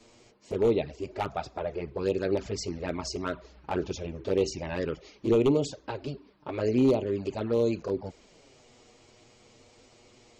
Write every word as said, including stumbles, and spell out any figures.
cebolla, es decir, capas, para que poder dar una flexibilidad máxima a nuestros agricultores y ganaderos. Y lo venimos aquí, a Madrid, a reivindicarlo y con...